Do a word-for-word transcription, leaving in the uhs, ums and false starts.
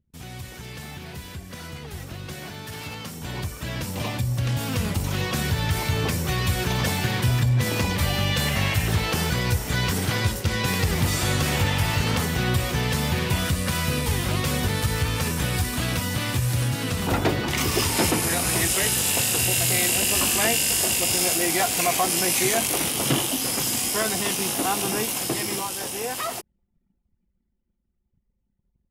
Looking at the gap come up underneath here. Turn the handpiece underneath, again like that there.